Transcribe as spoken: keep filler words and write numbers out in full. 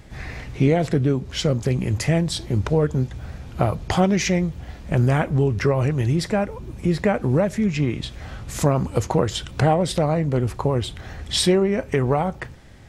He has to do something intense, important, uh, punishing, and that will draw him in. He's got, he's got refugees from, of course, Palestine, but of course, Syria, Iraq,